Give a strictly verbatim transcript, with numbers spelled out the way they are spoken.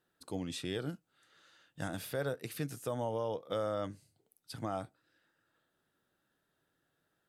communiceren. Ja, en verder, ik vind het allemaal wel, uh, zeg maar...